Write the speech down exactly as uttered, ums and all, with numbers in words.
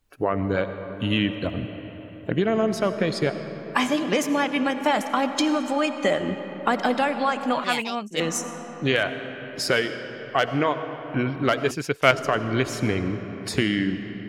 The one that you've done. Have you done unsolved case yet? I think this might be my first. I do avoid them. I, I don't like not having answers. Yeah. So I've not, like, this is the first time listening to